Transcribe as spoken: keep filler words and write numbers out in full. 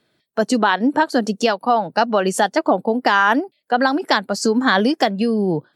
ปัจจุบันภาคส่วนที่เกี่ยวข้องกับบริษัทเจ้าของโครงการกำลังมีการประชุมหารือกันอยู่